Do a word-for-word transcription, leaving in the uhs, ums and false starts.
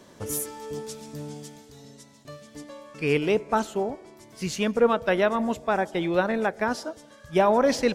¿Qué le pasó? Si siempre batallábamos para que ayudara en la casa y ahora es el